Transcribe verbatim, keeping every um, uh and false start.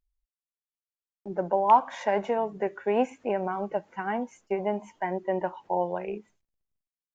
The block schedule decreased the amount of time students spent in the hallways.